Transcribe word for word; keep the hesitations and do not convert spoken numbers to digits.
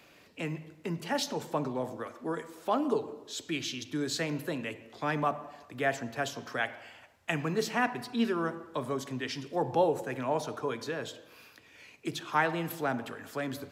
And intestinal fungal overgrowth, where fungal species do the same thing. They climb up the gastrointestinal tract. And when this happens, either of those conditions or both, they can also coexist, it's highly inflammatory. It inflames the